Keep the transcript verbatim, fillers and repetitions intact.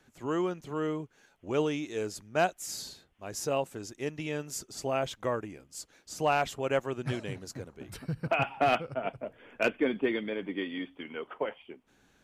through and through. Willie is Mets. Myself is Indians slash Guardians slash whatever the new name is going to be. That's going to take a minute to get used to, no question.